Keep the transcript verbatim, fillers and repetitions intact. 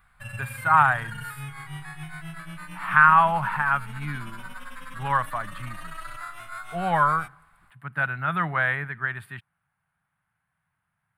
besides how have you glorified Jesus? Or, to put that another way, the greatest issue